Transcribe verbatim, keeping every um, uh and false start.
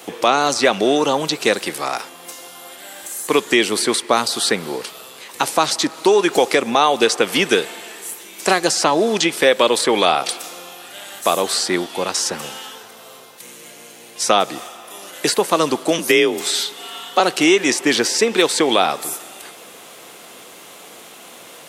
paz e amor aonde quer que vá. Proteja os seus passos, Senhor. Afaste todo e qualquer mal desta vida. Traga saúde e fé para o seu lar, para o seu coração. Sabe, estou falando com Deus, para que Ele esteja sempre ao seu lado.